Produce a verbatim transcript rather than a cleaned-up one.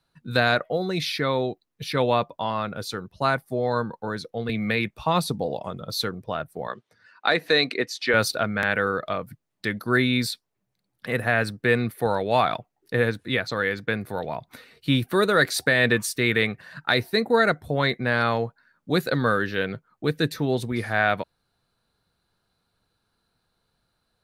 that only show show up on a certain platform or is only made possible on a certain platform. I think it's just a matter of degrees. It has been for a while. It has, yeah, sorry, it has been for a while. He further expanded, stating, I think we're at a point now with immersion, with the tools we have